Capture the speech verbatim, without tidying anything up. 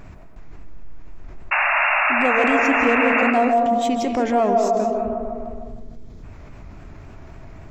Говорите, Первый канал включите, пожалуйста.